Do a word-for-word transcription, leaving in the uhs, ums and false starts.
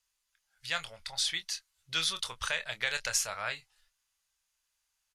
Viendront ensuite deux autres prêts à Galatasaray.